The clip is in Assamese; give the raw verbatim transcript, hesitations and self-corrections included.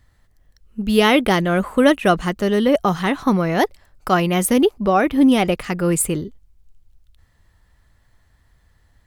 বিয়াৰ গানৰ সুৰত ৰভাতললৈ অহাৰ সময়ত কইনাজনীক বৰ ধুনীয়া দেখা গৈছিল।